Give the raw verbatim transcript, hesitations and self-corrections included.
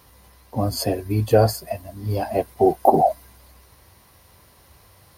Konserviĝas en nia epoko.